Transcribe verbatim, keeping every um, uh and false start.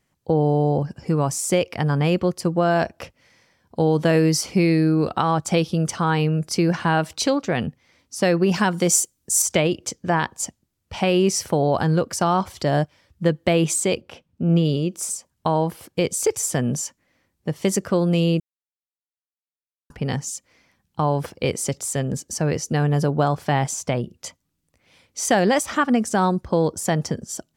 or who are sick and unable to work, or those who are taking time to have children. So we have this state that pays for and looks after the basic needs of its citizens, the physical need, happiness of its citizens. So it's known as a welfare state. So let's have an example sentence